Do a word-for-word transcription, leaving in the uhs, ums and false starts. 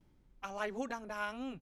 อะไรพูดดัง